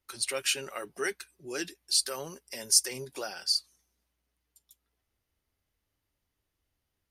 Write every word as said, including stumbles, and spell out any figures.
construction are brick, wood, stone, and stained glass.